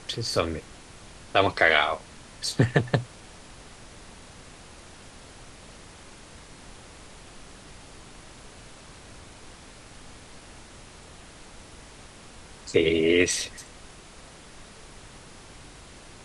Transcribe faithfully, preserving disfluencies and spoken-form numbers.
Sin zombie. Estamos cagados. Sí, sí.